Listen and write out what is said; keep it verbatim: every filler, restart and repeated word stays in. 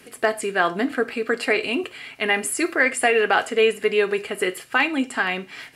It's Betsy Veldman for Paper Tray Ink, and I'm super excited about today's video because it's finally time